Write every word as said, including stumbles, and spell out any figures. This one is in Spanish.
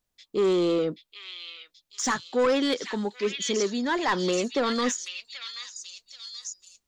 eh, sacó el, como que se le vino a la mente o no sé,